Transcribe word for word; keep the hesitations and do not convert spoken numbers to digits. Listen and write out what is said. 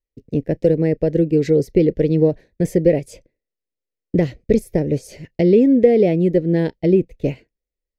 которые мои подруги уже успели про него насобирать. Да, представлюсь. Линда Леонидовна Литке.